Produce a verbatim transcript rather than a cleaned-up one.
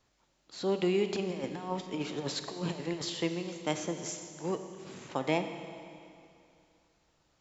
So do you think that now if the school having a swimming lesson is good for them?